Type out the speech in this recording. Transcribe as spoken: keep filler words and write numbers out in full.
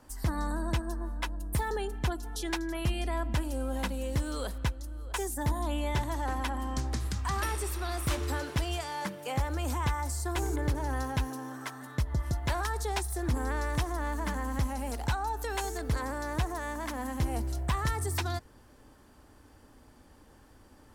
Uh, tell me what you need, I'll be what you desire. I just wanna say, pump me up, get me high, show me love. Not just tonight, all through the night. I just wanna